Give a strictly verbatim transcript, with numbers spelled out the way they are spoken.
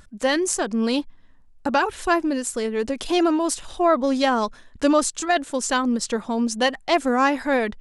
Then suddenly, about five minutes later, there came a most horrible yell, the most dreadful sound, Mister Holmes, that ever I heard.